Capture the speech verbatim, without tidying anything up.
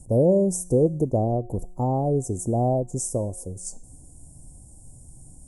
There stood the dog with eyes as large as saucers.